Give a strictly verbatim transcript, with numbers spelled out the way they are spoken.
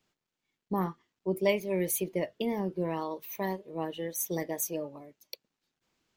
Ma would later receive the inaugural Fred Rogers Legacy Award.